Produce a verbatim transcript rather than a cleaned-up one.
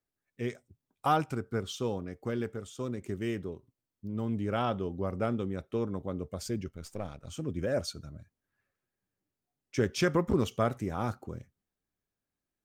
E altre persone, quelle persone che vedo non di rado guardandomi attorno quando passeggio per strada, sono diverse da me. Cioè c'è proprio uno spartiacque.